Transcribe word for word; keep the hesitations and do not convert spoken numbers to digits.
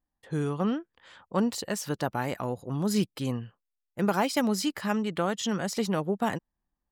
hören und es wird dabei auch um Musik gehen. Im Bereich der Musik haben die Deutschen im östlichen Europa